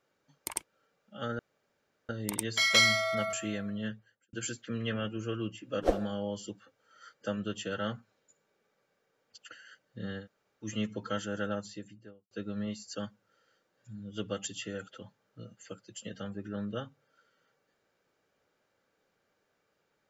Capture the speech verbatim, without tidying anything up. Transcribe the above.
ale jest tam na przyjemnie. Przede wszystkim nie ma dużo ludzi, bardzo mało osób tam dociera. Później pokażę relację wideo z tego miejsca. Zobaczycie, jak to faktycznie tam wygląda.